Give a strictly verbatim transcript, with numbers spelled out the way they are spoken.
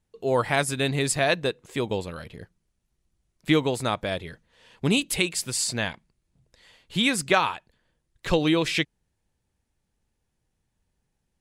or has it in his head that field goal's all right here. Field goal's not bad here. When he takes the snap, he has got Khalil Shakir